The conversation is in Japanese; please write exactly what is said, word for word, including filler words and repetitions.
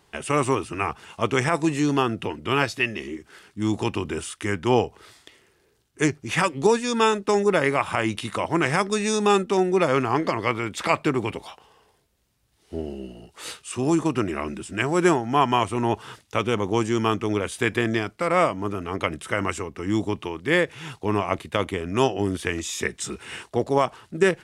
そりゃそうですな。あとひゃくじゅうまんトンどないしてんねんいうことですけど、えごじゅうまんトンぐらいが廃棄か、ほなひゃくじゅうまんトンぐらいを何かの形で使ってることか。おそういうことになるんですね。これでもまあまあその例えばごじゅうまんトンぐらい捨ててんねやったらまだ何かに使いましょうということで、この秋田県の温泉施設、ここはで